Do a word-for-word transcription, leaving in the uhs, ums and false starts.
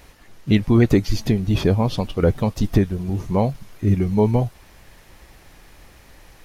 Il pouvait exister une différence entre la quantité de mouvement et le moment.